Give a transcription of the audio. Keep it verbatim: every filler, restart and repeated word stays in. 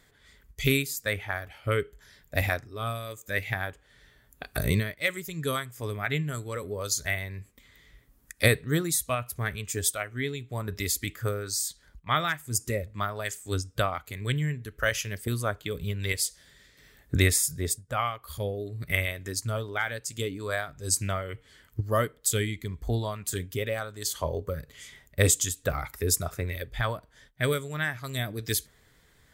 peace, they had hope, they had love, they had, uh, you know, everything going for them. I didn't know what it was, and it really sparked my interest. I really wanted this because my life was dead. My life was dark. And when you're in depression, it feels like you're in this this this dark hole, and there's no ladder to get you out. There's no rope so you can pull on to get out of this hole, but it's just dark. There's nothing there. However, when I hung out with this